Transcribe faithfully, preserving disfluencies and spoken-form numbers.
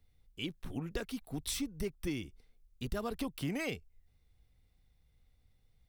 এই ফুলটা কি কুৎসিত দেখতে! এটা আবার কেউ কেনে?